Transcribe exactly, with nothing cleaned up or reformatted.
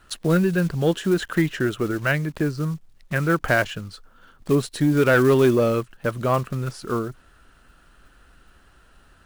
Splendid and tumultuous creatures with their magnetism and their passions, those two that I really loved, have gone from this earth.